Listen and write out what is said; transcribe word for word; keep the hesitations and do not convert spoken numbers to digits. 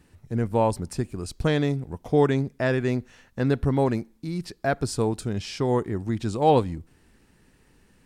It involves meticulous planning, recording, editing, and then promoting each episode to ensure it reaches all of you.